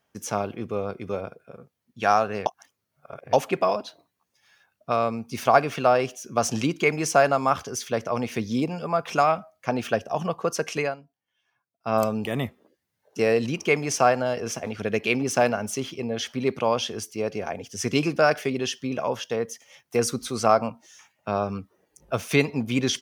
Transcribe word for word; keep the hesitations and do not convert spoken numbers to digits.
diese Zahl über, über äh, Jahre äh, aufgebaut. Ähm, die Frage vielleicht, was ein Lead-Game-Designer macht, ist vielleicht auch nicht für jeden immer klar. Kann ich vielleicht auch noch kurz erklären. Ähm, Gerne. Der Lead-Game-Designer ist eigentlich, oder der Game-Designer an sich in der Spielebranche ist der, der eigentlich das Regelwerk für jedes Spiel aufstellt, der sozusagen ähm, erfinden, wie das